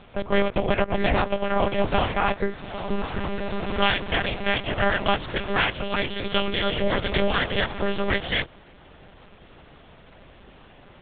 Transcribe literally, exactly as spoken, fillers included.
Agree with the winner, but they have the winner, O'Neal Dodgers. Ryan Penny, thank you very much. Congratulations, O'Neal. You are the new I B M Cruiserweight champion.